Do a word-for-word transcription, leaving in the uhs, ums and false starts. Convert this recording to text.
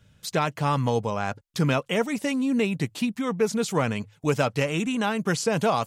Stamps dot com mobile app to mail everything you need to keep your business running with up to eighty-nine percent off